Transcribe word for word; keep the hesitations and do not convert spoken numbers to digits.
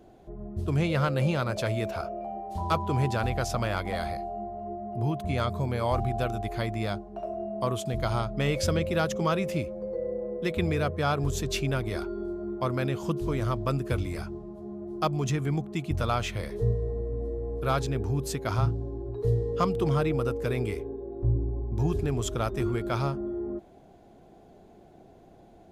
तुम्हें यहाँ नहीं आना चाहिए था। अब तुम्हें जाने का समय आ गया है। भूत की आंखों में और भी दर्द दिखाई दिया और उसने कहा, मैं एक समय की राजकुमारी थी, लेकिन मेरा प्यार मुझसे छीना गया और मैंने खुद को यहाँ बंद कर लिया। अब मुझे विमुक्ति की तलाश है। राज ने भूत से कहा, हम तुम्हारी मदद करेंगे। भूत ने मुस्कुराते हुए कहा,